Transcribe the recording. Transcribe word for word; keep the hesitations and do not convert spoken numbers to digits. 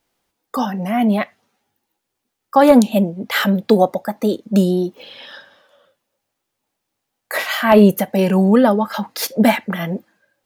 ก่อนหน้าเนี้ยก็ยังเห็นทำตัวปกติดีใครจะไปรู้แล้วว่าเขาคิดแบบนั้น